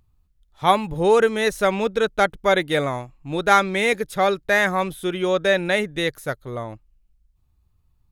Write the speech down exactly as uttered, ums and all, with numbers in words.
हम भोरमे समुद्र तट पर गेलहुँ मुदा मेघ छल तेँ हम सूर्योदय नहि देख सकलहुँ।